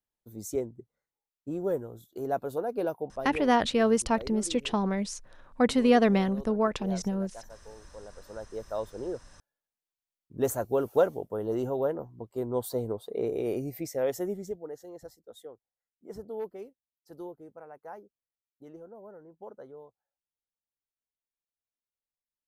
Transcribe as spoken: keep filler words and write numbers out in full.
After that, she always talked to Mister Chalmers, or to the other man with the wart on his nose. Le sacó el cuerpo, pues le dijo, bueno, porque no sé, no sé, es difícil, a veces es difícil ponerse en esa situación. Y él se tuvo que ir, se tuvo que ir para la calle. Y él dijo, no, bueno, no importa, yo